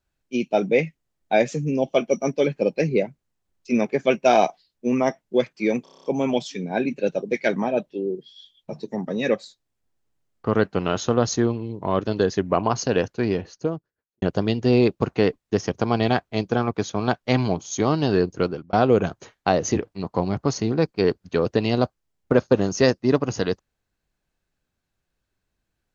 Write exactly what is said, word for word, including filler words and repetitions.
y tal vez a veces no falta tanto la estrategia, sino que falta una cuestión como emocional y tratar de calmar a tus, a tus compañeros. Correcto, no es solo así un orden de decir vamos a hacer esto y esto, sino también de, porque de cierta manera entran lo que son las emociones dentro del Valorant, a decir, no, ¿cómo es posible que yo tenía la preferencia de tiro, pero salió